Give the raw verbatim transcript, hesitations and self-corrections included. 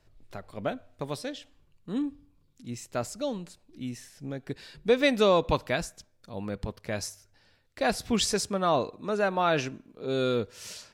Está a correr bem para vocês? Hum? Isso está segundo. Isso me... Bem-vindos ao podcast, ao meu podcast, que é suposto ser semanal, mas é mais uh,